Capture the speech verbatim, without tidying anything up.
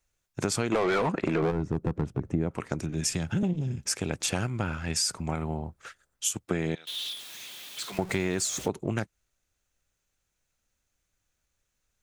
Entonces hoy lo veo y lo veo desde otra perspectiva, porque antes decía, "Ay, es que la chamba es como algo súper, es como que es ot- una